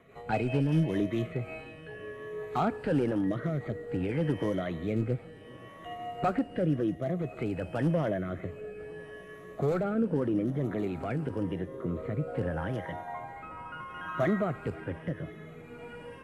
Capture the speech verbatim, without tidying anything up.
அறிவினும் ஒளி வீச, ஆற்றல் எனும் மகாசக்தி எழுதுகோலாய் இயங்க, பகுத்தறிவை பரவச் செய்த பண்பாளனாக கோடானு கோடி நெஞ்சங்களில் வாழ்ந்து கொண்டிருக்கும் சரித்திர நாயகன், பண்பாட்டு பெட்டகம்.